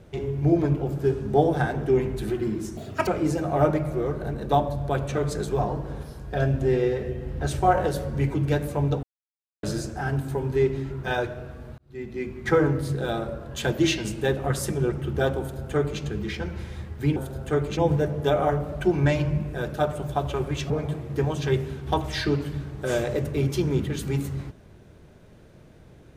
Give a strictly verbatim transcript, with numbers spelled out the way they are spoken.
movement of the bow hand during the release. Hatra is an Arabic word and adopted by Turks as well. And uh, as far as we could get from the and from the, uh, the, the current uh, traditions that are similar to that of the Turkish tradition, we know, the Turkish know that there are two main uh, types of Hatra which are going to demonstrate how to shoot uh, at eighteen meters with